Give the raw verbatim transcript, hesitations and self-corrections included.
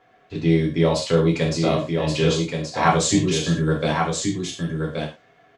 to do the All-Star Weekend stuff, the All-Star Weekend stuff, have a super sprinter event, have a super sprinter event.